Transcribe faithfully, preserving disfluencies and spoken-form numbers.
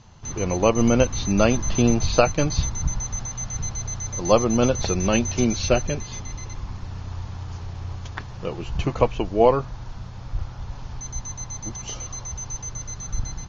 in eleven minutes, nineteen seconds. eleven minutes and nineteen seconds. That was two cups of water. Oops.